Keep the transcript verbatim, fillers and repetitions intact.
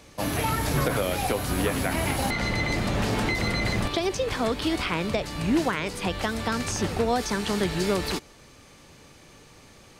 这个就职宴这样子。 转个镜头 ，Q 弹的鱼丸才刚刚起锅，江中的鱼肉组